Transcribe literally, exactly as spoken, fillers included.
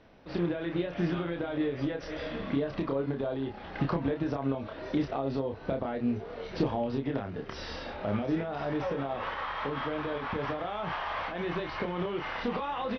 Medaille, die erste Silbermedaille, jetzt die erste Goldmedaille. Die komplette Sammlung ist also bei beiden zu Hause gelandet. Bei Marina Anistina und Brenda Pesara eine sechs Komma null. Sogar aus